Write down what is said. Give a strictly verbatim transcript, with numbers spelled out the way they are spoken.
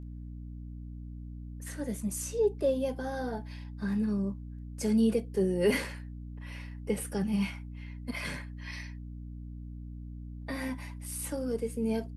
そうですね。強いて言えば、あの、ジョニー・デップですかね。あ、そうですね。